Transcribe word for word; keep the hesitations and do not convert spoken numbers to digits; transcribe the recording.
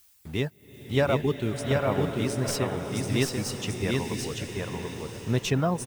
Я работаю, я работаю в бизнесе с две тысячи первого года. Начинал